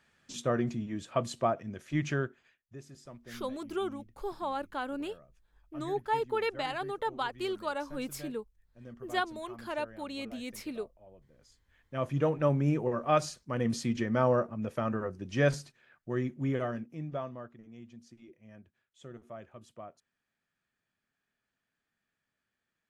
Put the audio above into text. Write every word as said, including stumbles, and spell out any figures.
starting to use HubSpot in the future. This is something সমুদ্র রুক্ষ হওয়ার কারণে নৌকায় করে বেড়ানোটা বাতিল করা হয়েছিল, যা মন খারাপ করিয়ে দিয়েছিল। Now, if you don't know me or us, my name is C J Maurer. I'm the founder of The Gist, where we are an inbound marketing agency and certified HubSpot